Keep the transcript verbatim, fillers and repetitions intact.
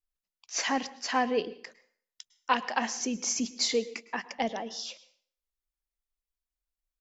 tartarig ac asid sitrig ac eraill.